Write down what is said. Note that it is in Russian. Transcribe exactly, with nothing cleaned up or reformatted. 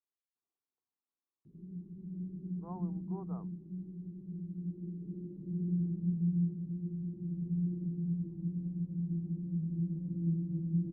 С Новым годом!